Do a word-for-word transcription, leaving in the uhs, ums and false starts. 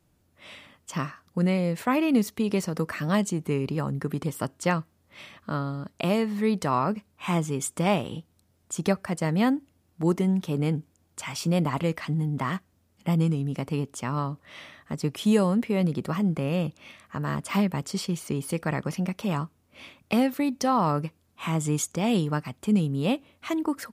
자, 오늘 Friday Newspeak에서도 강아지들이 언급이 됐었죠. 어, Every dog has its day. 직역하자면 모든 개는 자신의 날을 갖는다 라는 의미가 되겠죠. 아주 귀여운 표현이기도 한데 아마 잘 맞추실 수 있을 거라고 생각해요. Every dog has its day와 같은 의미의 한국